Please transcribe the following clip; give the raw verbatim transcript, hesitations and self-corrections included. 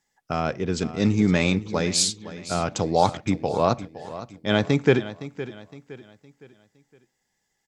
Uh, it is an inhumane place uh, to lock people up, and I think that it,